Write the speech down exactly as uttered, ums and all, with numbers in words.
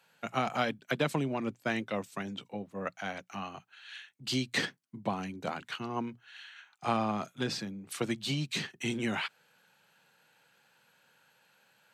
I, I definitely want to thank our friends over at uh, geek buying dot com. Uh, listen, for the geek in your